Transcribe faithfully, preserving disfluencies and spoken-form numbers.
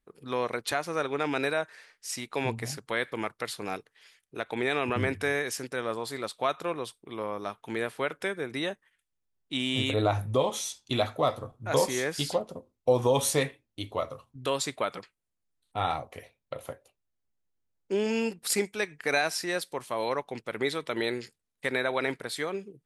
lo rechazas de alguna manera, sí como que se Ujú, puede tomar personal. La comida mm. normalmente es entre las dos y las cuatro, los, lo- la comida fuerte del día. Y Entre las dos y las cuatro. así ¿Dos y es, cuatro? ¿O doce y cuatro? dos y cuatro. Ah, ok, perfecto. Un simple gracias, por favor, o con permiso también genera buena impresión.